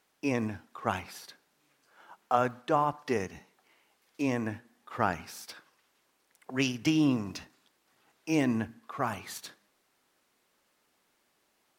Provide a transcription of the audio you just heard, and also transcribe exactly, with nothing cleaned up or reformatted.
in Christ. Adopted in Christ. Redeemed in Christ.